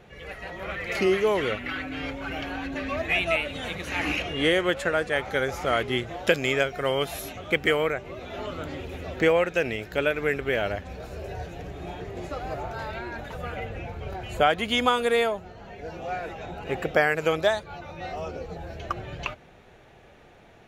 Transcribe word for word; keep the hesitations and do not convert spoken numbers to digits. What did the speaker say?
ठीक हो गया नहीं नहीं। ये बछड़ा चेक करें उस्ताद जी, धन्नी का क्रॉस के प्योर है, प्योर धन्नी, कलर प्रिंट पे आ रहा है। उस्ताद जी की मांग रहे हो? एक पैंठ दोंदा है।